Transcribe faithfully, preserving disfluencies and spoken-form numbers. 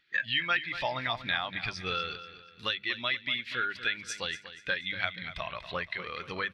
Yeah. You might be falling off now because of the, like, it might be for things like that you haven't even thought of, like uh, the way